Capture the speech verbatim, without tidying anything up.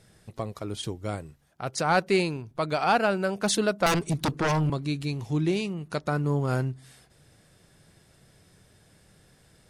pangkalusugan. At sa ating pag-aaral ng kasulatan, ito po ang magiging huling katanungan